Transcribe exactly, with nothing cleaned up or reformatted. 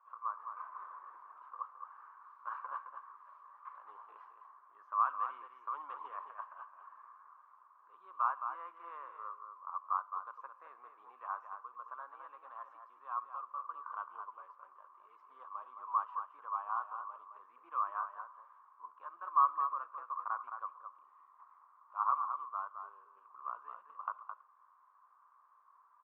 यानी ये सवाल मेरी समझ में नहीं आया। देखिए बात यह है कि आप बात तो कर सकते हैं, इसमें दीनी लिहाज से कोई मसला नहीं है, लेकिन ऐसी चीज़ें आमतौर पर बड़ी खराबियों का बायस बन जाती है। इसलिए हमारी जो माशरती रवायात और हमारी तहजीबी रवायात हैं उनके अंदर मामले को रखें तो खराबी कम कम ताहम ये बात बिल्कुल वाज़ेह है कि बात बात